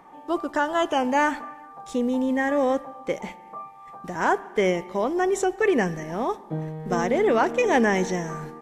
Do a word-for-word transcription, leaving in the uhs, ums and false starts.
僕考えたんだ。君になろうって。だってこんなにそっくりなんだよ。バレるわけがないじゃん。